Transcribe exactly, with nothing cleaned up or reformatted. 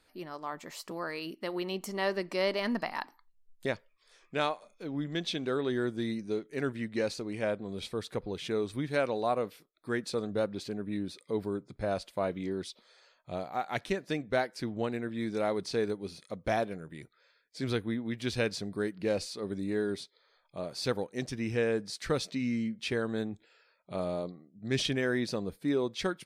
you know, larger story that we need to know the good and the bad. Yeah. Now, we mentioned earlier the, the interview guests that we had on those first couple of shows. We've had a lot of great Southern Baptist interviews over the past five years. Uh, I, I can't think back to one interview that I would say that was a bad interview. It seems like we, we just had some great guests over the years, uh, several entity heads, trustee chairmen, um, missionaries on the field, church